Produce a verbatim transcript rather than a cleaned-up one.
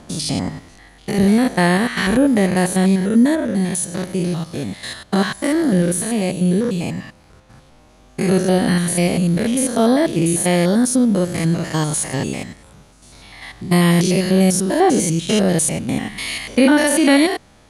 Ya, ternyata Harun dan rasanya benar-benar seperti Nokia. Bahkan menurut saya Indo ya. Kebetulan saya Indo di sekolah, jadi saya langsung bawakan bekal sekalian. Nah, jika kalian suka bisa dicoba resepnya. Terima kasih banyak.